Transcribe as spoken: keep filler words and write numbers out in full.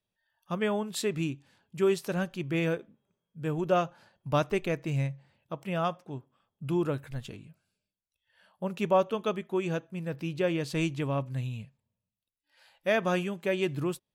ہمیں ان سے بھی جو اس طرح کی بے بیہودہ باتیں کہتے ہیں اپنے آپ کو دور رکھنا چاہیے۔ ان کی باتوں کا بھی کوئی حتمی نتیجہ یا صحیح جواب نہیں ہے۔ اے بھائیوں، کیا یہ درست